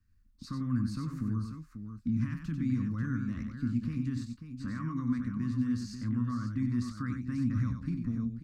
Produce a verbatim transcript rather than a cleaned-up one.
so on and so forth. You have to be aware of that, because you can't just say, I'm going to go make a business and we're going to do this great thing to help people,